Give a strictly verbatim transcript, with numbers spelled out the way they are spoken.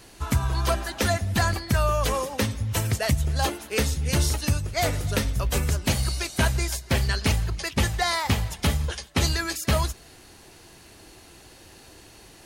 But the dread don't know that love is his to get. So with a little bit of this and a little bit of that, the lyrics goes.